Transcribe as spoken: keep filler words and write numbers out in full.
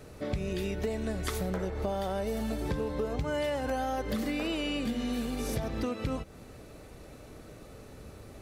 පීදෙන සඳ පායන ඔබමය රාත්‍රී සතුටු